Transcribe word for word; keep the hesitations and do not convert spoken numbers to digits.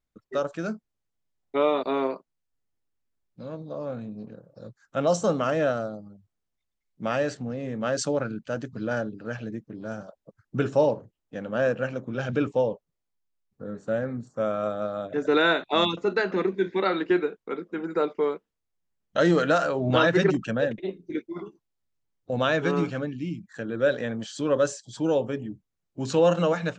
تعرف كده؟ اه اه. والله يعني، انا اصلا معايا معايا اسمه ايه معايا صور البتاع دي كلها، الرحله دي كلها بالفار، يعني معايا الرحله كلها بالفار. فاهم؟ ف يا سلام، اه تصدق انت وريتني الفور قبل كده، وريتني الفيديو بتاع الفور. ايوه، لا انا على ومعايا فكره فيديو كمان. في تليفوني. ومعايا فيديو اه كمان ليه، خلي بالك، يعني مش صوره بس، صوره وفيديو. وصورنا واحنا في